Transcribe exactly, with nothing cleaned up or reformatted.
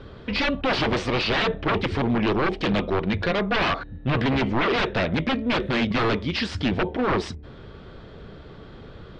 Он тоже возражает против формулировки «Нагорный Карабах», но для него это не предметно-идеологический вопрос.